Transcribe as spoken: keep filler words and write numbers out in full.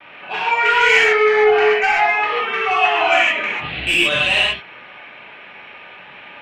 Are you going?